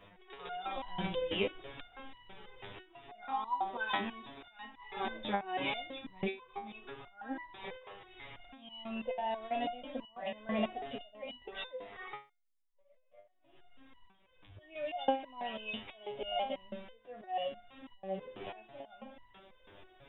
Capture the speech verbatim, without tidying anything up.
and leaves. They're all flattened across the dry edge, ready to make art. And uh, we're going to do some more, and we're going to put together in pictures. So here we have some more leaves that I did, and these are red. And